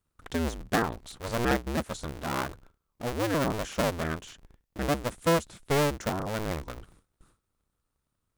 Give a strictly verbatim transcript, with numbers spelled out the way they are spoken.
Captain's Bounce was a magnificent dog, a winner on the show bench, and of the first field trial in England.